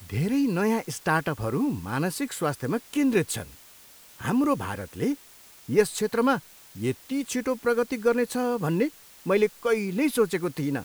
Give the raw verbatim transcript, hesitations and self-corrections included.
धेरै नयाँ स्टार्टअपहरू मानसिक स्वास्थ्यमा केन्द्रित छन्! हाम्रो भारतले यस क्षेत्रमा यति छिटो प्रगति गर्नेछ भन्ने मैले कहिल्यै सोचेको थिइनँ।